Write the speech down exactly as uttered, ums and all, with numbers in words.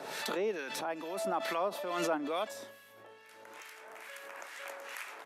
redet. Einen großen Applaus für unseren Gott.